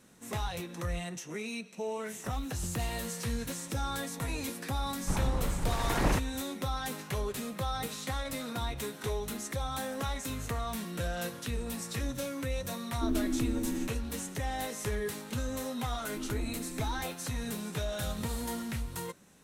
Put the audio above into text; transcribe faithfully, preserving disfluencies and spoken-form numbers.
Vibrant report from the sands to the stars. We've come so far. Dubai, oh Dubai, shining like a golden star, rising from the dunes to the rhythm of our tunes. In this desert bloom our dreams, fly to the moon.